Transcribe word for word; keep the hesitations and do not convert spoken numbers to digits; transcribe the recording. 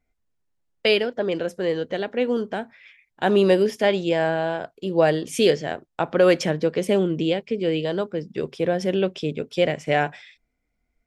Pero también respondiéndote a la pregunta, a mí me gustaría igual, sí, o sea, aprovechar yo que sé un día que yo diga, no, pues yo quiero hacer lo que yo quiera, sea